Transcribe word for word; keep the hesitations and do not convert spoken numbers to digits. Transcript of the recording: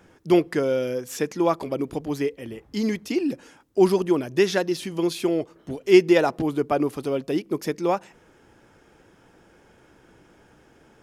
Donc, euh, cette loi qu'on va nous proposer, elle est inutile. Aujourd'hui, on a déjà des subventions pour aider à la pose de panneaux photovoltaïques. Donc, cette loi...